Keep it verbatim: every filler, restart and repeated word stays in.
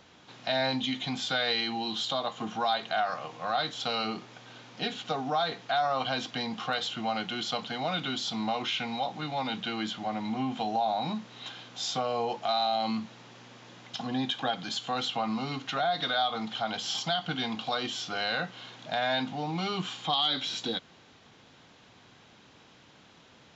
and you can say, we'll start off with right arrow, all right? So if the right arrow has been pressed, we want to do something, we want to do some motion. What we want to do is we want to move along. So um, we need to grab this first one, move, drag it out and kind of snap it in place there, and we'll move five steps.